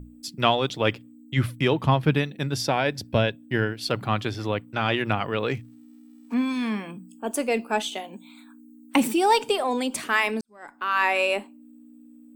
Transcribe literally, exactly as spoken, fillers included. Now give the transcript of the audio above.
knowledge. Like you feel confident in the sides, but your subconscious is like, nah, you're not really. Mm, that's a good question. I feel like the only times where I